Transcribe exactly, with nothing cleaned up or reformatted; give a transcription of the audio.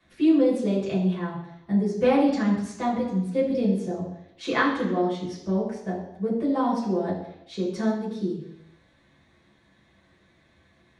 A few minutes late anyhow, and there's barely time to stamp it and slip it in so. She acted while she spoke, so that with the last word she had turned the key.